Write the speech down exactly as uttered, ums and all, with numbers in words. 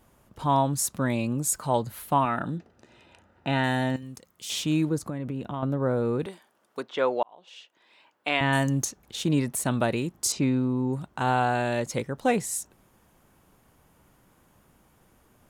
Palm Springs called Farm. And she was going to be on the road with Joe Walsh. And she needed somebody to uh, take her place.